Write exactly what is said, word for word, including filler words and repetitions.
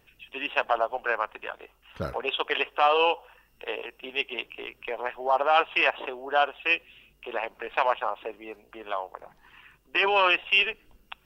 se utilizan para la compra de materiales. Claro. Por eso que el Estado eh, tiene que, que, que resguardarse y asegurarse que las empresas vayan a hacer bien, bien la obra. Debo decir